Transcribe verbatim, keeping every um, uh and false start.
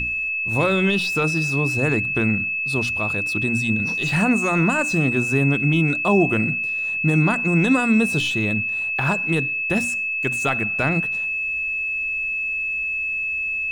Woll mich, dass ich so selig bin, so sprach er zu den Sienen. Ich han San Martin gesehen mit minen Augen. Mir mag nun nimmer Misse schehen. Er hat mir des gesagt Dank,